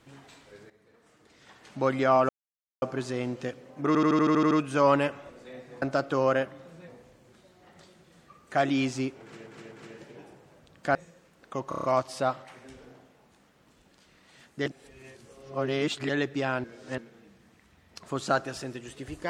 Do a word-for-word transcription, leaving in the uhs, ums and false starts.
Bogliolo presente. Bruzzone. Cantatore. Calisi. Cocozza. Del Oresci delle Piane. Fossati assente giustificato.